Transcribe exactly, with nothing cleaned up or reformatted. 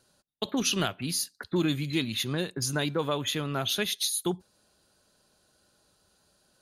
Otóż napis, który widzieliśmy, znajdował się na sześć stóp